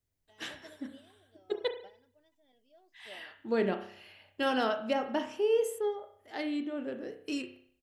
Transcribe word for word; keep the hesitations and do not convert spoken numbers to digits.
Bueno, no, no, via- bajé eso. Ay, no, no, no. Y